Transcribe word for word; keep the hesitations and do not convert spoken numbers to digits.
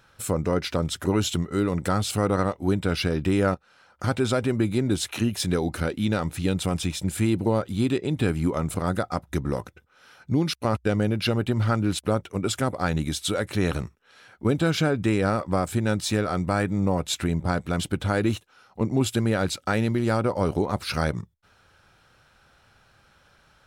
von Deutschlands größtem Öl- und Gasförderer Wintershall Dea, hatte seit dem Beginn des Kriegs in der Ukraine am vierundzwanzigsten Februar jede Interviewanfrage abgeblockt. Nun sprach der Manager mit dem Handelsblatt und es gab einiges zu erklären. Wintershall Dea war finanziell an beiden Nord Stream Pipelines beteiligt und musste mehr als eine Milliarde Euro abschreiben.